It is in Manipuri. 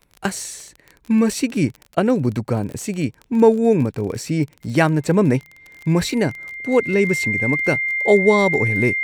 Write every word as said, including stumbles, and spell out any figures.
ꯑꯁ! ꯃꯁꯤꯒꯤ ꯑꯅꯧꯕ ꯗꯨꯀꯥꯟ ꯑꯁꯤꯒꯤ ꯃꯑꯣꯡ ꯃꯇꯧ ꯑꯁꯤ ꯌꯥꯝꯅ ꯆꯃꯝꯅꯩ꯫ ꯃꯁꯤꯅ ꯄꯣꯠ ꯂꯩꯕꯁꯤꯡꯒꯤꯗꯃꯛꯇ ꯑꯋꯥꯕ ꯑꯣꯏꯍꯜꯂꯦ꯫